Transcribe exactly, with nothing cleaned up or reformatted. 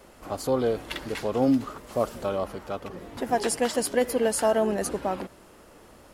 Fasole de porumb foarte tare au afectat-o. Ce faceți? Creșteți prețurile sau rămâneți cu pagubă?